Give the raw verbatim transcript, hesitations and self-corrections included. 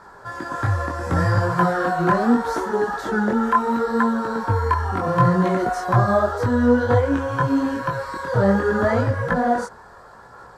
Never glimpse the truth when it's far too late, when they pass